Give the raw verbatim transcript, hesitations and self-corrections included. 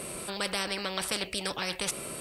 madaming mga Filipino artists